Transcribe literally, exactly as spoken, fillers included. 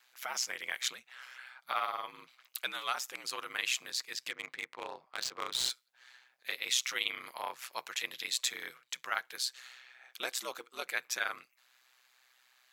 fascinating, actually. Um, and the last thing is automation is, is giving people, I suppose, a, a stream of opportunities to, to practice. Let's look at, look at um,